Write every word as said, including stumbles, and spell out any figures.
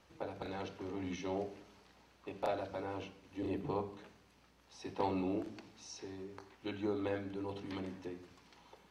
pas l'apanage de religion, et pas l'apanage d'une époque. C'est en nous, c'est le lieu même de notre humanité.